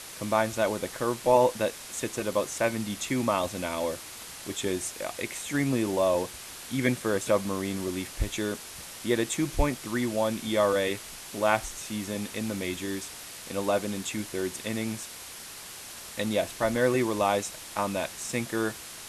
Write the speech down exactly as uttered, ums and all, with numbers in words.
combines that with a curveball that sits at about seventy-two miles an hour, which is extremely low, even for a submarine relief pitcher. He had a two point three one E R A last season in the majors in eleven and two-thirds innings. And yes, primarily relies on that sinker